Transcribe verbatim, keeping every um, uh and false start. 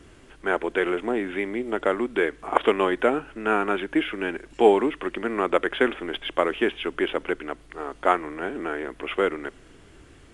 Με αποτέλεσμα οι Δήμοι να καλούνται αυτονόητα να αναζητήσουν πόρους προκειμένου να ανταπεξέλθουν στις παροχές τις οποίες θα πρέπει να κάνουν, να προσφέρουν